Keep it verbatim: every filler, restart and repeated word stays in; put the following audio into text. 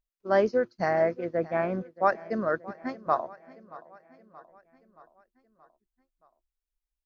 Laser tag is a game quite similar to paintball.